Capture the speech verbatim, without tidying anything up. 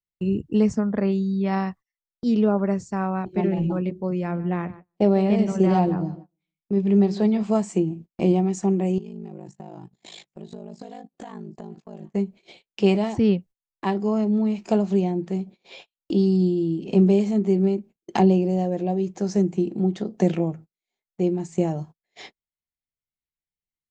él le sonreía y lo abrazaba, pero él no le podía hablar, Te voy a él no le decir hablaba. algo. Mi primer sueño fue así. Ella me sonreía y me abrazaba, pero su abrazo era tan, tan fuerte que era Sí, algo de muy escalofriante y en vez de sentirme alegre de haberla visto, sentí mucho terror, demasiado.